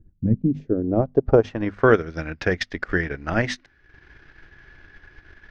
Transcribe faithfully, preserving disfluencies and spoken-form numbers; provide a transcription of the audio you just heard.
making sure not to push any further than it takes to create a nice